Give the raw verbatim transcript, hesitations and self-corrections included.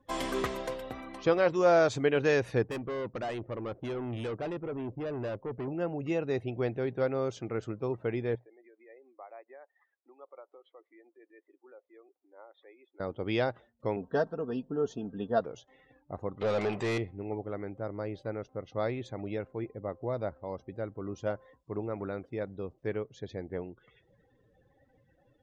Son as dúas menos dez, tempo para a información local e provincial na COPE. Unha muller de cincuenta e oito anos resultou ferida este mediodía en Baralla nun aparatoso accidente de circulación na A seis, na autovía, con catro vehículos implicados. Afortunadamente non houbo que lamentar máis danos persoais. A muller foi evacuada ao Hospital Polusa por unha ambulancia do cero sesenta e un.